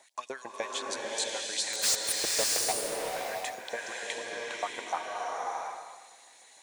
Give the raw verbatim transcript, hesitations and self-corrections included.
Other inventions and discoveries have been too deadly to talk about.